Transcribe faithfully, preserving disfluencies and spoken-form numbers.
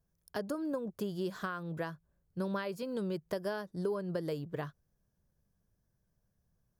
ꯑꯗꯨꯝ ꯅꯨꯡꯇꯤꯒꯤ ꯍꯥꯡꯕ꯭ꯔꯥ? ꯅꯣꯡꯃꯥꯏꯖꯤꯡ ꯅꯨꯃꯤꯠꯇꯒ ꯂꯣꯟꯕ ꯂꯩꯕ꯭ꯔꯥ?